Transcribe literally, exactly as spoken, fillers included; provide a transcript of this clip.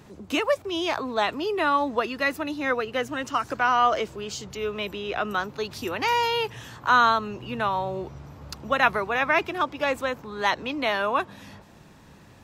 get with me. Let me know what you guys want to hear, what you guys want to talk about, if we should do maybe a monthly Q and A, um, you know, whatever, whatever I can help you guys with, let me know.